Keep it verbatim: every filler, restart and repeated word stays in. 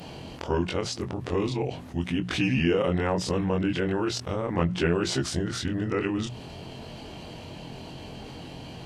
protest the proposal. Wikipedia announced on Monday, January uh, January sixteenth, excuse me, that it was